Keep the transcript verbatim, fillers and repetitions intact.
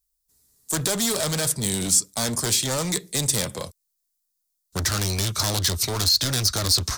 For W M N F News, I'm Chris Young in Tampa. Returning new College of Florida students got a surprise